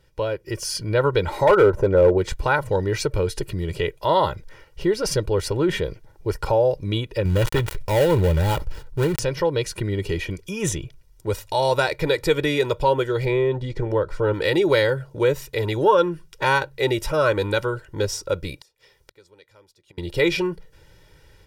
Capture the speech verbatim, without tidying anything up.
but it's never been harder to know which platform you're supposed to communicate on. Here's a simpler solution. With Call, Meet, and Message all in one app, RingCentral makes communication easy. With all that connectivity in the palm of your hand, you can work from anywhere with anyone at any time and never miss a beat. Because when it comes to communication,